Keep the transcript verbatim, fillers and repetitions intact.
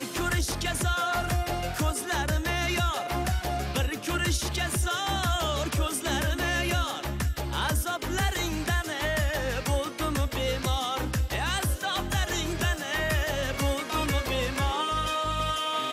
ko'rishga zor ko'zlari me'yor, bir ko'rishga zor ko'zlari me'yor. Azoblaringdan bo'ldim bemor, azoblaringdan bo'ldim bemor.